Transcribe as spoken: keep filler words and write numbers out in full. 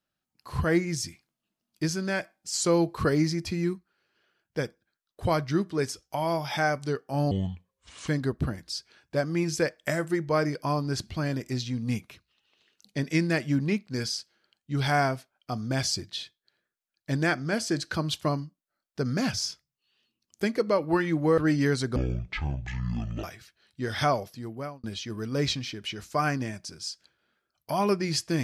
Crazy. Isn't that so crazy to you? That quadruplets all have their own fingerprints. That means that everybody on this planet is unique. And in that uniqueness, you have a message. And that message comes from the mess. Think about where you were three years ago in terms of your life, your health, your wellness, your relationships, your finances, all of these things.